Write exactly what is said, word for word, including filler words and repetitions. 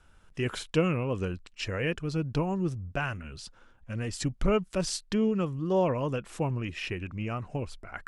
The external of the chariot was adorned with banners, and a superb festoon of laurel that formerly shaded me on horseback.